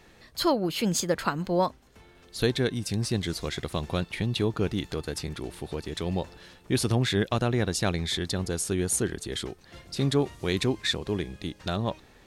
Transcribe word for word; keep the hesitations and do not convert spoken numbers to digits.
错误讯息的传播。随着疫情限制措施的放宽，全球各地都在庆祝复活节周末。与此同时，澳大利亚的夏令时将在四月四日结束。新州、维州、首都领地、南澳